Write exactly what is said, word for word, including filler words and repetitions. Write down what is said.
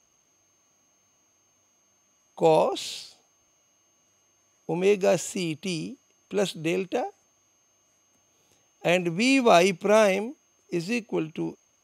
cos omega c t plus delta, and Vy prime is equal to